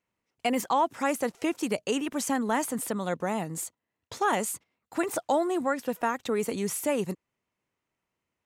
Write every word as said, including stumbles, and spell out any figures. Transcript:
And is all priced at fifty to eighty percent less than similar brands. Plus, Quince only works with factories that use safe and